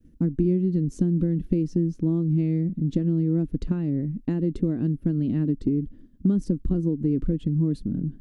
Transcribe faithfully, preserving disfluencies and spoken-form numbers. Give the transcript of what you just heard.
Our bearded and sunburned faces, long hair, and generally rough attire, added to our unfriendly attitude, must have puzzled the approaching horsemen.